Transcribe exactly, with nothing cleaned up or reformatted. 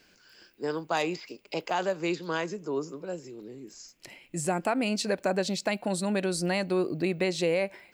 né, num país que é cada vez mais idoso no Brasil, né? Isso. Exatamente, deputada, a gente está aí com os números, né, do, do I B G E,